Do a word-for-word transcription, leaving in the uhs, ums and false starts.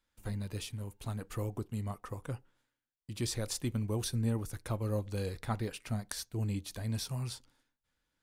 fine edition of Planet Prog with me, Mark Crocker. You just heard Steven Wilson there with a cover of the Cardiacs track Stone Age Dinosaurs.